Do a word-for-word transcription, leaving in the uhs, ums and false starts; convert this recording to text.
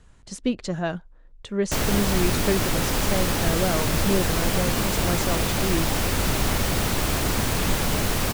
To speak to her, to risk the misery to both of us of saying farewell, was more than I dared trust myself to do.